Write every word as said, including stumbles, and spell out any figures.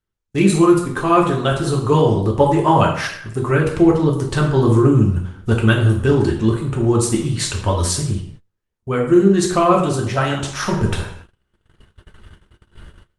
These words be carved in letters of gold upon the arch of the great portal of the Temple of Rune that men have builded looking towards the east upon the sea, where Rune is carved as a giant trumpeter.